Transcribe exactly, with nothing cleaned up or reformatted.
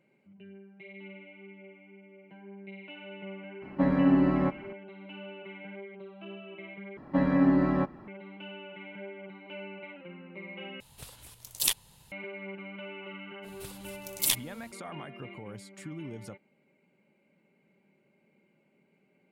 The M X R Microchorus truly lives up